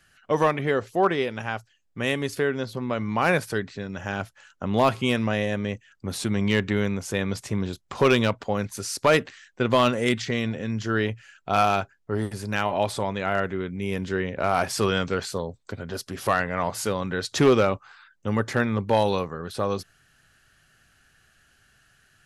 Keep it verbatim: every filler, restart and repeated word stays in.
Over under here, forty-eight and a half. Miami's favored in this one by minus thirteen and a half. I'm locking in Miami. I'm assuming you're doing the same. This team is just putting up points despite the Devon A-Chain injury, uh, where he's now also on the I R due to a knee injury. Uh, I still think they're still going to just be firing on all cylinders. Tua, though, no more turning the ball over. We saw those